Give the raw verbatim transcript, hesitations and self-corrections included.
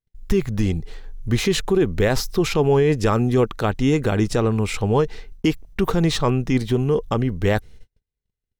প্রত্যেক দিন, বিশেষ করে ব্যস্ত সময়ে যানজট কাটিয়ে গাড়ি চালানোর সময় একটুখানি শান্তির জন্য আমি ব্যাক